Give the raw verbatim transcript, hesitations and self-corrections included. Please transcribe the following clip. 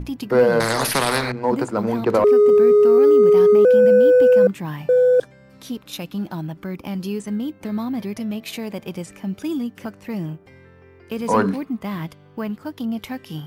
بعصر عليه نقطة ليمون كده. Cook the bird thoroughly without making the meat become dry. Keep checking on the bird and use a meat thermometer to make sure that it is completely cooked through. It is important that, when cooking a turkey,